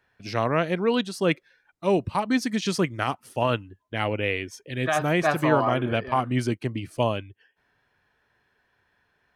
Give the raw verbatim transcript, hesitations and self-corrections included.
genre, and really just like, oh, pop music is just like not fun nowadays, and it's that's, nice that's to be reminded it, that yeah. pop music can be fun.